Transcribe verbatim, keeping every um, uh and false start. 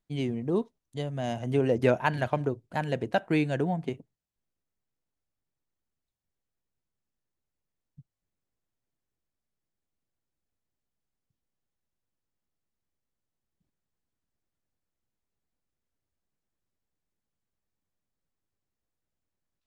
Điều này được, nhưng mà hình như là giờ anh là không được, anh là bị tách riêng rồi đúng không chị?